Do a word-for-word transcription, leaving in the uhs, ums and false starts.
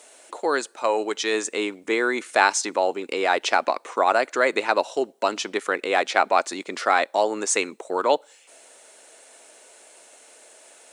Core is Poe, which is a very fast evolving A I chatbot product, right? They have a whole bunch of different A I chatbots that you can try all in the same portal.